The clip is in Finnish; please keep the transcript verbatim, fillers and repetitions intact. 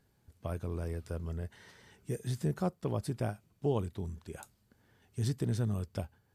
paikalleen ja tämmöinen. Ja sitten ne katsovat sitä puoli tuntia. Ja sitten ne sanoo, että